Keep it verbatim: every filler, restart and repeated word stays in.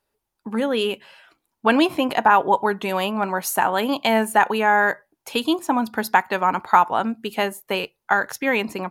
really, when we think about what we're doing when we're selling, is that we are taking someone's perspective on a problem because they are experiencing a